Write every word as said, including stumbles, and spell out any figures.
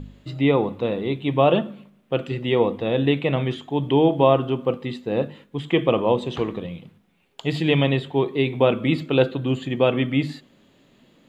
दिया होता है, एक ही बार प्रतिशत दिया होता है, लेकिन हम इसको दो बार जो प्रतिशत है उसके प्रभाव से सोल्व करेंगे। इसलिए मैंने इसको एक बार बीस प्लस तो दूसरी बार भी बीस